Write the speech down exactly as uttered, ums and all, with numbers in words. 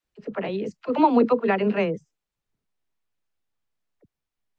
Fue por ahí, es fue como muy popular en redes.